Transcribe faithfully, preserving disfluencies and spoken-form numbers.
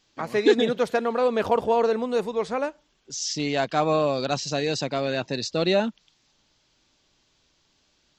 ¿Hace diez minutos te han nombrado mejor jugador del mundo de fútbol sala? Sí, acabo, gracias a Dios, acabo de hacer historia.